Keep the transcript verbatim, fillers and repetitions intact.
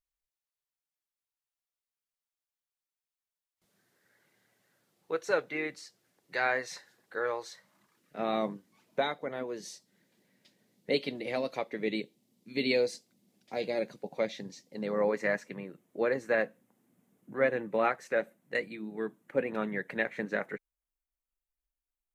What's up, dudes, guys, girls? Um, back when I was making helicopter video videos, I got a couple questions, and they were always asking me, what is that red and black stuff that you were putting on your connections after